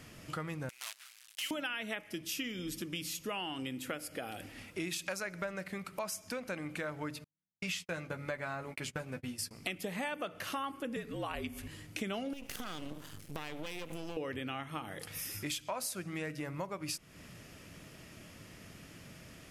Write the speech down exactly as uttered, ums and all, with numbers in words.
Minden. You and I have to choose to be strong and trust God. És ezekben nekünk azt döntenünk kell, hogy Istenben megállunk és benne bízunk. And to have a confident life can only come by way of the Lord in our hearts. És az, hogy mi egy ilyen magabiztos